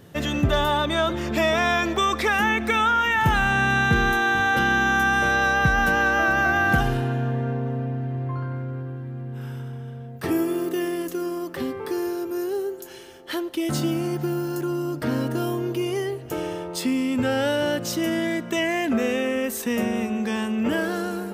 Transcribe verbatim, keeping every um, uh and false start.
해준다면 행복할 거야. 그대도 가끔은 함께 집으로 가던 길 지나칠 때 내 생각나.